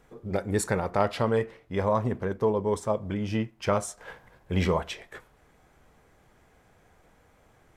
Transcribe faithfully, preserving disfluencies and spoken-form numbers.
dneska natáčame, je hlavne preto, lebo sa blíži čas lyžovačiek.